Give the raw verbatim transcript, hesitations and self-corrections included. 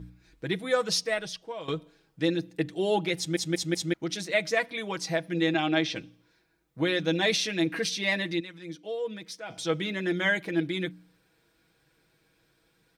But if we are the status quo, then it, it all gets mixed, mixed, mixed, mixed, which is exactly what's happened in our nation, where the nation and Christianity and everything's all mixed up. So being an American and being a